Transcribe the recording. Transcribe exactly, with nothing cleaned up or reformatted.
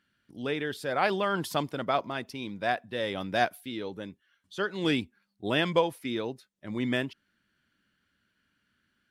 later said, I learned something about my team that day on that field. And certainly Lambeau Field, and we mentioned